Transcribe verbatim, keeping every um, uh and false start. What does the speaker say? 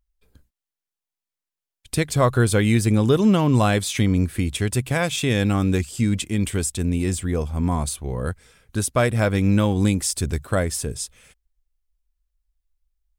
TikTokers are using a little-known live streaming feature to cash in on the huge interest in the Israel-Hamas war, despite having no links to the crisis.